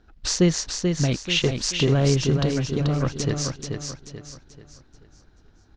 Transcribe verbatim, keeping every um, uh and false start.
Makeshifts, delays and irregularities.